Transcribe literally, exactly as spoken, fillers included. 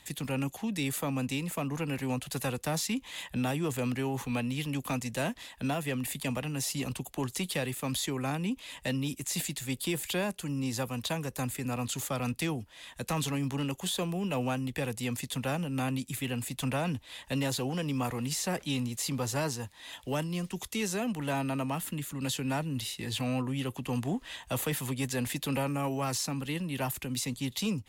fitondrana koa dia efa mandeha ny fanolorana ireo antota-taratasy na io avy amin'ireo maniry ny io kandida na avy amin'ny fikambanana sy antoko politika rehefa miseho lany ny tsy fitovekevitra toy ny zavantranga tany fianaran-tsoa farany teo. Tanjona imbonana kosa moa na ho an'ny mpiaradia amin'ny fitondrana na ny ivelan'ny fitondrana ny azahoana ny maro anisa eny Tsimbazaza. Ho an'ny antoko teza mbola nanamafy ny filoha nasionaly ny Jean-Louis Rakotombo fa efa voagejany fitondrana ho azy samy reny ny rafitra misy ankehitriny